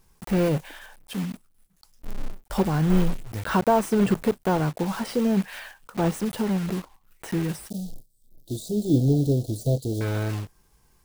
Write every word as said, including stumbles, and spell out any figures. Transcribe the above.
좀 더 많이 네. 가닿았으면 좋겠다라고 하시는 그 말씀처럼도 들렸어요. 또 순수 유명전 교사들은